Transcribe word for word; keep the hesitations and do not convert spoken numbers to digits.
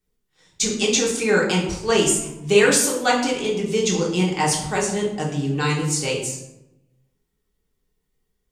to interfere and place their selected individual in as President of the United States.